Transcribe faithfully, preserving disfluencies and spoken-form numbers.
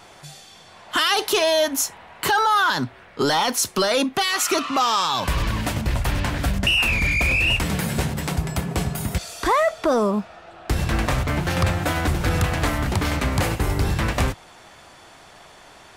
Hi, kids! Come on, let's play basketball! Purple.